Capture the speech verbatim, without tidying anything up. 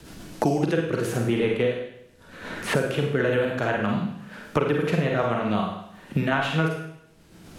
കൂടുതൽ പ്രതിസന്ധിയിലേക്ക്. സഖ്യം പിളരുവാൻ കാരണം പ്രതിപക്ഷ നേതാവാണെന്ന് നാഷണൽ